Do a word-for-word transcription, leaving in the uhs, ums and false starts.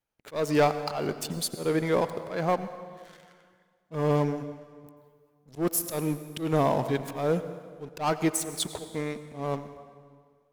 quasi ja alle Teams mehr oder weniger auch dabei haben, ähm, wurde es dann dünner auf jeden Fall. Und da geht es dann zu gucken, ähm,